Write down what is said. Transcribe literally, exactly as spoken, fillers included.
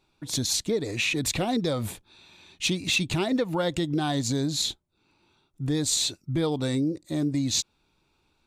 to skittish. It's kind of, she she kind of recognizes this building and these